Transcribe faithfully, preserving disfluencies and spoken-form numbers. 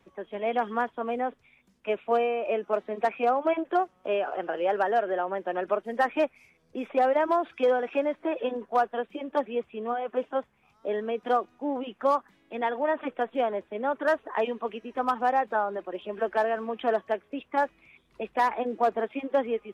estacioneros más o menos que fue el porcentaje de aumento, eh, en realidad el valor del aumento, no el porcentaje, y si hablamos, quedó el G N C en cuatrocientos diecinueve pesos el metro cúbico en algunas estaciones. En otras hay un poquitito más barata, donde por ejemplo cargan mucho a los taxistas, está en cuatrocientos dieciséis